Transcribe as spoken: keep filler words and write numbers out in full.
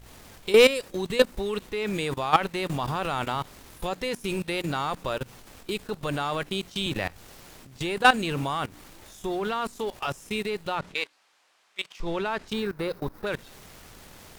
एह् उदयपुर ते मेवाड़ दे महाराणा फ़तेह सिंह दे नांऽ पर इक बनावटी झील ऐ, जेह्‌दा निर्मान सोलां सौ अस्सी दे द्हाके च पिछोला झील दे उत्तर च